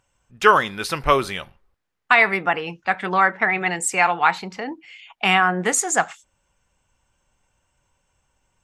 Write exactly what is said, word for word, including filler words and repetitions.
during the symposium. Hi, everybody. Doctor Laura Perryman in Seattle, Washington. And this is a